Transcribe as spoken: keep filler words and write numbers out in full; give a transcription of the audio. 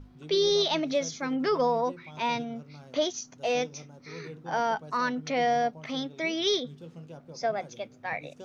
copy images from Google and paste it uh, onto Paint three D. So let's get started.